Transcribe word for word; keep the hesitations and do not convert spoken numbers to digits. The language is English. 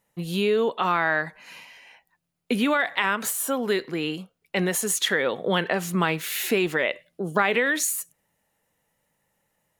You are, you are absolutely, and this is true, one of my favorite writers